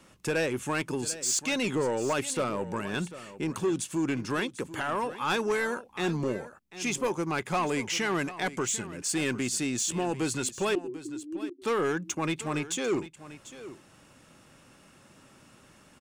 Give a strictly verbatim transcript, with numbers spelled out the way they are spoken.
Today, Frankel's Today, Skinny Girl Skinny lifestyle Girl brand lifestyle includes food and drink, food apparel, and drink, eyewear, and more. And she more. spoke with my colleague Sharon colleague Epperson Sharon at C N B C's Small Business Play third, twenty twenty-two.